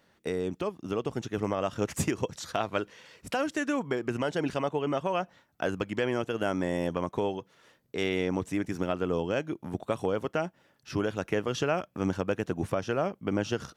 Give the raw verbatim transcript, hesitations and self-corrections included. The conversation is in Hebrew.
טוב, זה לא תוכן שכיף לומר לאחיות הצעירות שלך, אבל סתם שתדעו, בזמן שהמלחמה קורה מאחורה, אז בגיביה מנוטרדם במקור מוציאים את איזמרלדה להורג, והוא כל כך אוהב אותה, שהוא הולך לקבר שלה ומחבק את הגופה שלה במשך